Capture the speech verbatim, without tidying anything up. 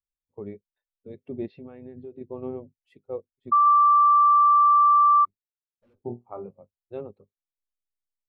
করি। তো একটু বেশি মাইনের যদি কোনো শিক্ষা শিক খুব ভালো হয়, জানো তো?